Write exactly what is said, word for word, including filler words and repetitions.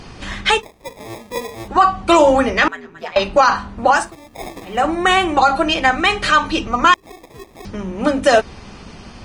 ให้ว่ากูเนี่ยนะมันใหญ่กว่าบอสแล้วแม่งบอสคนนี้นะแม่งทำผิดมามากมึงเจอ